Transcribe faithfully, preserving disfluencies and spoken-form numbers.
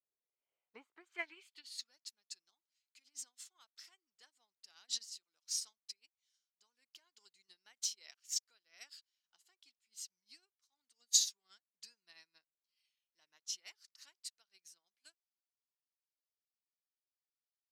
Les spécialistes souhaitent maintenant que les enfants apprennent davantage sur leur santé dans le cadre d'une matière scolaire afin qu'ils puissent mieux prendre soin d'eux-mêmes. La matière traite par exemple